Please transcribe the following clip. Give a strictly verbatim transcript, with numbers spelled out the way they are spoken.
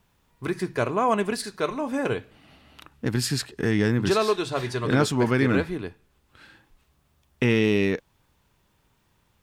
Βρίσκεις Καρλάου, αν βρίσκεις Καρλάου, φέρε. Ε, βρίσκεις, ε, γιατί δεν βρίσκεις. Και λαλό ότι ο Σάβιτς ενώ και το παίχτη, ρε φίλε. Ε,